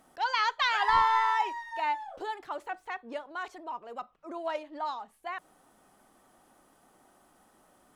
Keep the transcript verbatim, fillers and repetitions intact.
ก็แล้วแต่เลยแกเพื่อนเขาแซ่บๆเยอะมากฉันบอกเลยว่ารวยหล่อแซ่บ